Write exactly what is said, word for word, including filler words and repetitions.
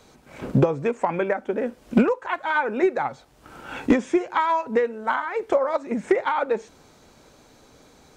Does it familiar today? Look at our leaders. You see how they lie to us? You see how they